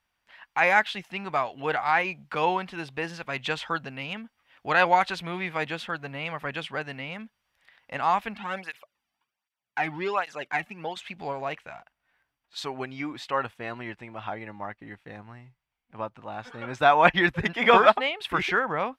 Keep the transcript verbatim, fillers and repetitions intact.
I actually think about, would I go into this business if I just heard the name? Would I watch this movie if I just heard the name or if I just read the name? And oftentimes, if I realize, like, I think most people are like that. So when you start a family, you're thinking about how you're gonna market your family? About the last name? Is that what you're thinking about? First names? For sure, bro.